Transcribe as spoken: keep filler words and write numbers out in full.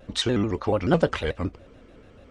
to record another clip.